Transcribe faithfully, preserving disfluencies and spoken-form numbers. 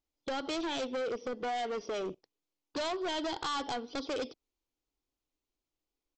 Your behavior is embarrassing. Go further out of social